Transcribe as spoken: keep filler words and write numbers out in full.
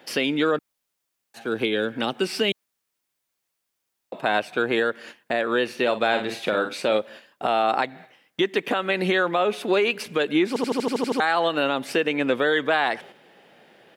senior pastor here, not the senior pastor here at Ridgedale Baptist Church. So uh, I get to come in here most weeks, but usually Alan and I'm sitting in the very back.